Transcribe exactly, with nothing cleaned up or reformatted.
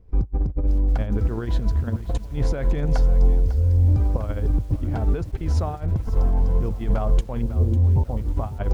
and the duration is currently twenty seconds, but if you have this piece on, it'll be about twenty point five